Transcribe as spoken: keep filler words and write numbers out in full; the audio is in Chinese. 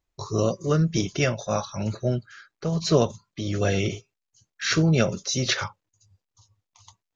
和温比电华航空都作比为枢纽机场。